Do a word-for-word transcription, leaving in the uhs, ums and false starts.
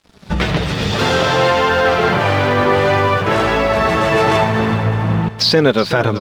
Senator Fatima